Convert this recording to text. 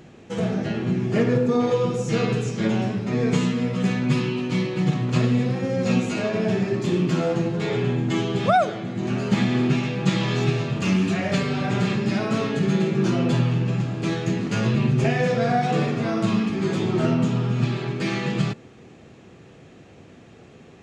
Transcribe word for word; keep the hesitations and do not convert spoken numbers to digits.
Headed for southern sky, yes, yes, headed to my way. Woo! Have I come too long? Have I come too long?